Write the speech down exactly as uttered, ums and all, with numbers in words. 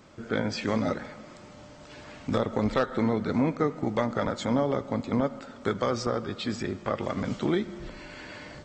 pensionare. Dar contractul meu de muncă cu Banca Națională a continuat pe baza deciziei Parlamentului